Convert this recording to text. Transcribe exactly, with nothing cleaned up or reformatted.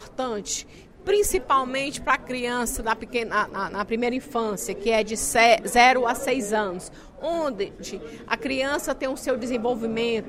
importante, principalmente para a criança da pequena, na, na primeira infância, que é de zero a seis anos, onde a criança tem o seu desenvolvimento,